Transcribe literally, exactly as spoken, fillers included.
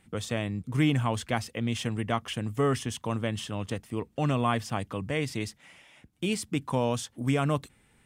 percent greenhouse gas emission reduction versus conventional jet fuel on a life cycle basis is because we are not